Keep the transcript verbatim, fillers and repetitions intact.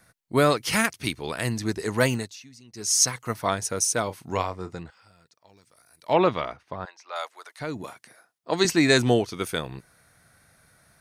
Well, Cat People ends with Irena choosing to sacrifice herself rather than hurt Oliver, and Oliver finds love with a co-worker. Obviously, there's more to the film.